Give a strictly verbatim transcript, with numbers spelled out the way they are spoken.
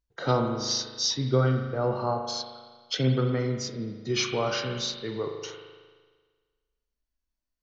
comes seagoing bellhops, chambermaids, and dishwashers, they wrote.